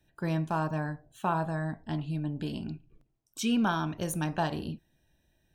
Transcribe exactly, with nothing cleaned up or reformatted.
grandfather, father, and human being. G-Mom is my buddy.